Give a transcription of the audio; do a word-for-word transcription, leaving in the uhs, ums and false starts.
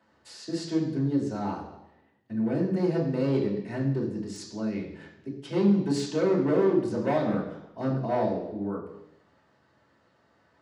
Sister Dunyazad. And when they had made an end of the display, the king bestowed robes of honor on all who were